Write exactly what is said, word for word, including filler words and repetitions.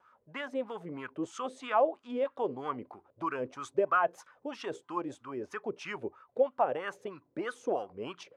Desenvolvimento social e econômico. Durante os debates, os gestores do Executivo comparecem pessoalmente